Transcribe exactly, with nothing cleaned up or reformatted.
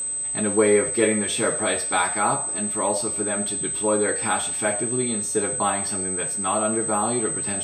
and a way of getting the share price back up, and for also for them to deploy their cash effectively instead of buying something that's not undervalued or potentially